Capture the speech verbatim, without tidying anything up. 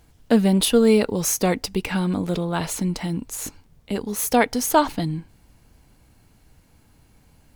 Eventually, it will start to become a little less intense. It will start to soften.